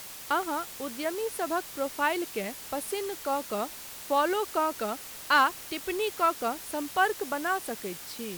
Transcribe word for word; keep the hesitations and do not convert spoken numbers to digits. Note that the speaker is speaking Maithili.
अहाँ उद्यमीसभक प्रोफाइलकेँ पसिन्न कऽ कऽ, फॉलो कऽ कऽ आ टिप्पणी कऽ कऽ सम्पर्क बना सकैत छी।